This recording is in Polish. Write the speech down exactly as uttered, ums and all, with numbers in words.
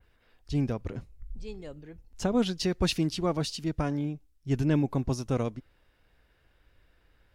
Dzień dobry. Dzień dobry. Całe życie poświęciła właściwie pani jednemu kompozytorowi.